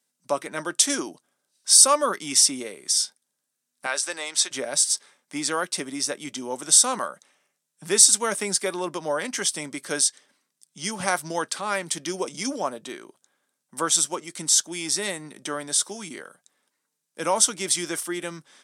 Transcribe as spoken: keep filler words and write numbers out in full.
Bucket number two, summer E C As. As the name suggests, these are activities that you do over the summer. This is where things get a little bit more interesting because you have more time to do what you want to do versus what you can squeeze in during the school year. It also gives you the freedom